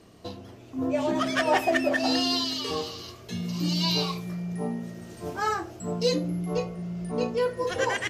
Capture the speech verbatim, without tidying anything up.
Hindi ako nakikiwasan ko. Ah, eat, eat, eat your pupo.